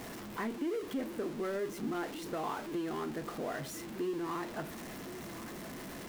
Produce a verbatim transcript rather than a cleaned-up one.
I didn't give the words much thought beyond the chorus. Be not afraid.